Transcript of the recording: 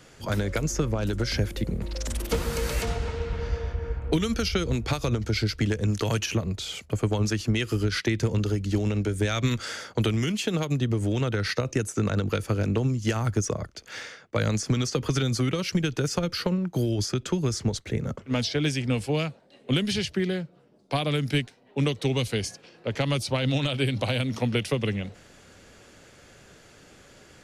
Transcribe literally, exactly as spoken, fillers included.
eine ganze Weile beschäftigen. Olympische und Paralympische Spiele in Deutschland. Dafür wollen sich mehrere Städte und Regionen bewerben. Und in München haben die Bewohner der Stadt jetzt in einem Referendum Ja gesagt. Bayerns Ministerpräsident Söder schmiedet deshalb schon große Tourismuspläne. Man stelle sich nur vor, Olympische Spiele, Paralympik und Oktoberfest. Da kann man zwei Monate in Bayern komplett verbringen.